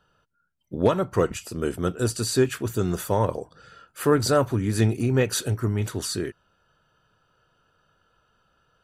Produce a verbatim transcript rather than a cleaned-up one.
One approach to the movement is to search within the file, for example using Emacs incremental search.